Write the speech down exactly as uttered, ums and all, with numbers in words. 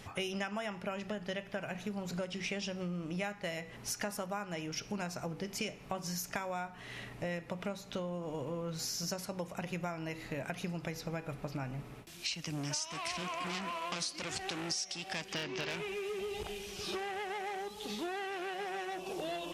I na moją prośbę dyrektor archiwum zgodził się, żebym ja te skasowane już u nas audycje odzyskała po prostu z zasobów archiwalnych Archiwum Państwowego w Poznaniu. siedemnastego kwietnia, Ostrów Tumski, katedra.